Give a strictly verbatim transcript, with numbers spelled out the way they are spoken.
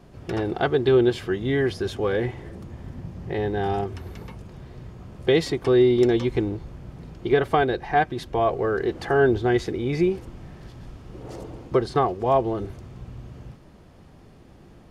And I've been doing this for years this way. And uh, basically, you know, you can, you got to find that happy spot where it turns nice and easy, but it's not wobbling.